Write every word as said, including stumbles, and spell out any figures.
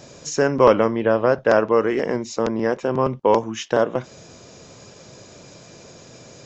سن بالا میرود دربارهی انسانیتمان باهوشتر و